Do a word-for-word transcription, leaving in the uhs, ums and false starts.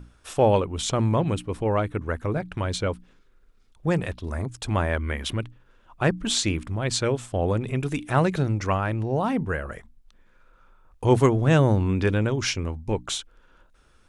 fall, it was some moments before I could recollect myself, when at length, to my amazement, I perceived myself fallen into the Alexandrine library, overwhelmed in an ocean of books.